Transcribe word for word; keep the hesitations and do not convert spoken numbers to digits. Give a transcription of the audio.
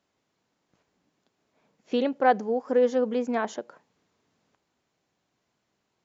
фильм про двух рыжих близняшек